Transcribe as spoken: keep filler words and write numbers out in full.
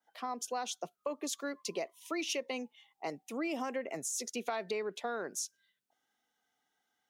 com slash the focus group to get free shipping and three hundred sixty-five day returns.